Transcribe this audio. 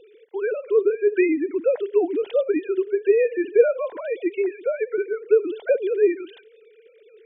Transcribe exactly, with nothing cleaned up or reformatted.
Foi atrás desse bíblico das dunas, cabeça do bebê, esperava mais de quem está representando os caminhoneiros.